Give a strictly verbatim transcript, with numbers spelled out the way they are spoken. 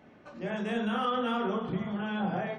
ਕਹਿੰਦੇ ਨਾ ਨਾ ਰੋਟੀ ਬਣਾ ਹੈ